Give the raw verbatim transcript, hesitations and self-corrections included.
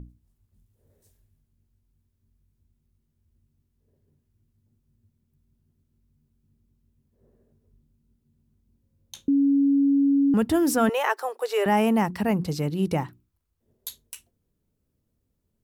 Mutum zaune a kan kujera yana karanta jarida.